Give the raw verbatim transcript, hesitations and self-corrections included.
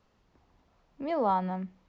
милана